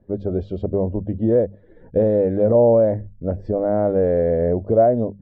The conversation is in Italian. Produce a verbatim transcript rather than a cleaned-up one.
invece adesso sappiamo tutti chi è, è l'eroe nazionale ucraino,